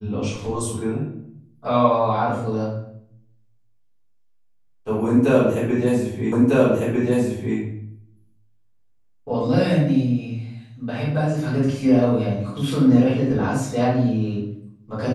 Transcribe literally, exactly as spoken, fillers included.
الاشخاص وكده. اه عارفه ده. طب وانت بتحب تعزف ايه وانت بتحب تعزف ايه؟ والله يعني بحب اعزف حاجات كتير قوي، يعني خصوصا ان رحلة العزف يعني ما